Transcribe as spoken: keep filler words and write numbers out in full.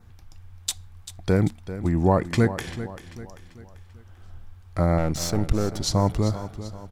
Then we right click and simpler to sampler.